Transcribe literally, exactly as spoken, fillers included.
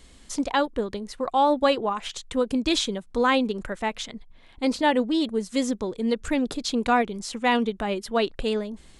and outbuildings were all whitewashed to a condition of blinding perfection, and not a weed was visible in the prim kitchen garden surrounded by its white paling.